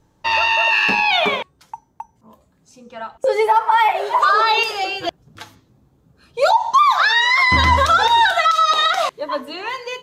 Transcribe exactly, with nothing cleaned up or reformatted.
新キャラ。辻さん前。ああ、いいね、いいね。やったー。やっぱ自分で